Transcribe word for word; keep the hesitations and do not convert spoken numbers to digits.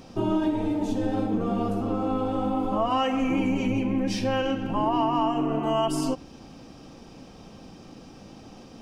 חיים של פרנסה